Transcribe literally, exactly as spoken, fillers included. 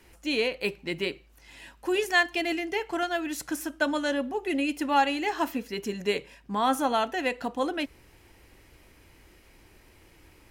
diye ekledi. Queensland genelinde koronavirüs kısıtlamaları bugün itibariyle hafifletildi. Mağazalarda ve kapalı mekanlarda